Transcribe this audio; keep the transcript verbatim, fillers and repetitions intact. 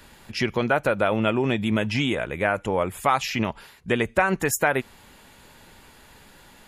circondata da un alone di magia legato al fascino delle tante star